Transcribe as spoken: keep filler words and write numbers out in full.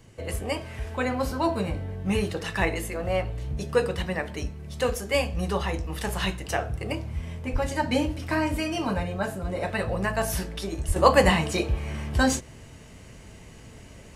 ですね。これもすごくねメリット高いですよね。一個一個食べなくていい、一つで二度入っても二つ入ってちゃうってね。でこちら便秘改善にもなりますので、やっぱりお腹すっきりすごく大事。そして